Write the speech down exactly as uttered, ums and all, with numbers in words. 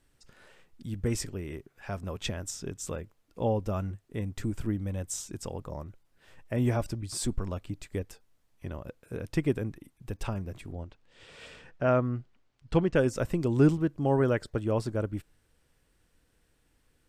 you basically have no chance. It's like all done in two, three minutes. It's all gone. And you have to be super lucky to get, you know, a, a ticket and the time that you want. Um, Tomita is, I think, a little bit more relaxed, but you also got to be